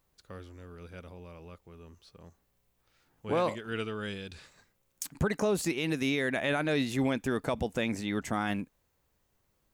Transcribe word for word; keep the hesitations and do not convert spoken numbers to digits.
These cars have never really had a whole lot of luck with them, so we well, had to get rid of the red. Pretty close to the end of the year, and I know you went through a couple things that you were trying.